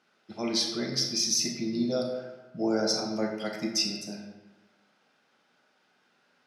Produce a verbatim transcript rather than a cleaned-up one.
in Holly Springs, Mississippi nieder, wo er als Anwalt praktizierte.